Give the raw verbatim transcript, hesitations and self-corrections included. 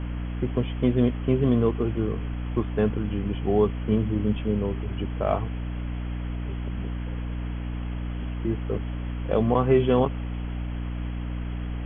fica uns quinze, quinze minutos do, do centro de Lisboa, quinze, vinte minutos de carro. Isso é uma região